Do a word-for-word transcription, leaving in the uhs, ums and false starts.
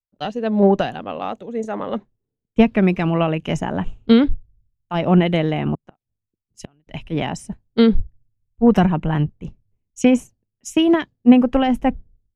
tai sitä muuta elämänlaatua siinä samalla. Tiedätkö, mikä mulla oli kesällä? Mm? Tai on edelleen, mutta se on nyt ehkä jäässä. Mm. Puutarhapläntti. Siis siinä niin tulee sitä